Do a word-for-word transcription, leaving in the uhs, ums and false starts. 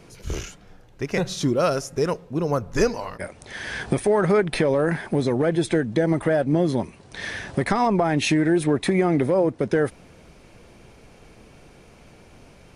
They can't shoot us. They don't. We don't want them armed. The Fort Hood killer was a registered Democrat Muslim. The Columbine shooters were too young to vote, but they're